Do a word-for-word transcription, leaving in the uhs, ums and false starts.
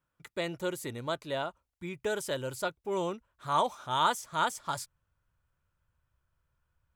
black panther सिनेमांतल्या Peter सेलर्साक पळोवन हांव हांस हांस हांस